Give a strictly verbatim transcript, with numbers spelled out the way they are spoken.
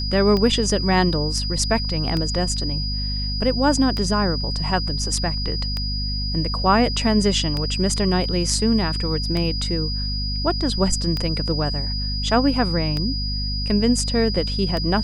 There were wishes at Randall's respecting Emma's destiny, but it was not desirable to have them suspected, and the quiet transition which Mister Knightley soon afterwards made to, "What does Weston think of the weather? Shall we have rain?" convinced her that he had nothing